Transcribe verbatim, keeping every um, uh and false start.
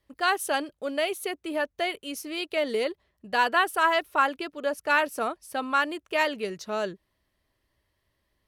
हुनका सन् उन्नैस सए तिहत्तरि ईस्वी के लेल दादा साहेब फाल्के पुरस्कारसँ सम्मानित कयल गेल छल।